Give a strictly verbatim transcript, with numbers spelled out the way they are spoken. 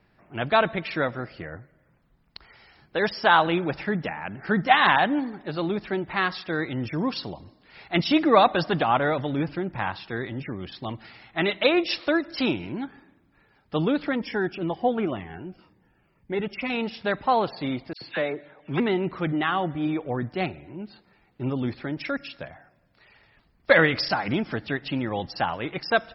And I've got a picture of her here. There's Sally with her dad. Her dad is a Lutheran pastor in Jerusalem. And she grew up as the daughter of a Lutheran pastor in Jerusalem. And at age thirteen, the Lutheran Church in the Holy Land made a change to their policy to say women could now be ordained in the Lutheran Church there. Very exciting for thirteen-year-old Sally, except